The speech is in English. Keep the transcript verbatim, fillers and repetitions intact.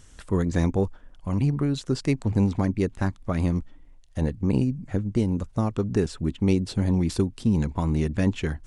For example, our neighbors, the Stapletons, might be attacked by him, and it may have been the thought of this which made Sir Henry so keen upon the adventure.